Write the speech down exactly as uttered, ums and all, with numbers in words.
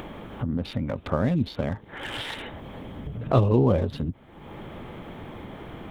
I'm missing a parens there. O as in